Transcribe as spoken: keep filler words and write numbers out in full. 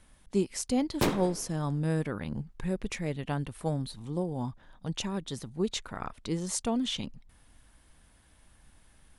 The extent of wholesale murdering perpetrated under forms of law on charges of witchcraft is astonishing.